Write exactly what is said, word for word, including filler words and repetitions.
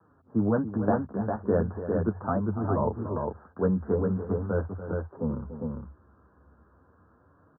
He went back instead to the time of his love, when James the first king.